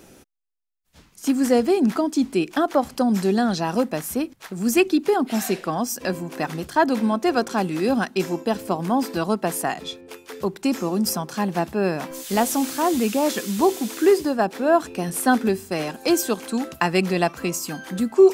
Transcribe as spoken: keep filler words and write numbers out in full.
Si vous avez une quantité importante de linge à repasser, vous équiper en conséquence vous permettra d'augmenter votre allure et vos performances de repassage. Optez pour une centrale vapeur. La centrale dégage beaucoup plus de vapeur qu'un simple fer et surtout avec de la pression. Du coup,